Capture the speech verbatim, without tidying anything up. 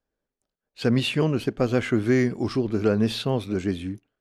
Sa mission ne s'est pas achevée au jour de la naissance de Jésus,